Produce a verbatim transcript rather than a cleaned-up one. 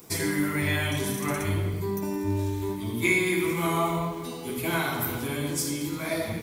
Around his brain and gave him all the confidence he lacked.